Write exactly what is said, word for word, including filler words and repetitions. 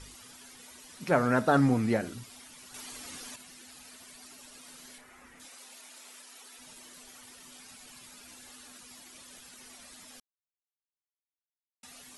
Claro, no era tan mundial.